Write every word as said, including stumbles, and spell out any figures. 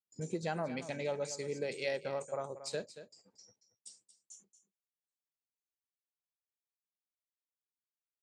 তুমি কি জানো মেকানিক্যাল বা সিভিলে এআই ব্যবহার করা হচ্ছে?